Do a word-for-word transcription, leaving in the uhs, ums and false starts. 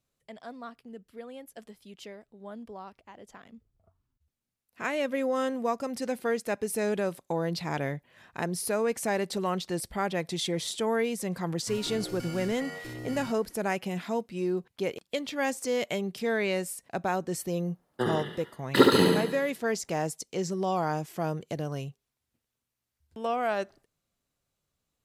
and unlocking the brilliance of the future one block at a time. Hi everyone, welcome to the first episode of Orange Hatter. I'm so excited to launch this project to share stories and conversations with women in the hopes that I can help you get interested and curious about this thing called Bitcoin. My very first guest is Laura from Italy. Laura,